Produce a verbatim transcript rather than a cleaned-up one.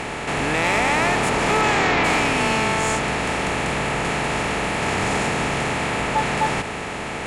Let's blaze!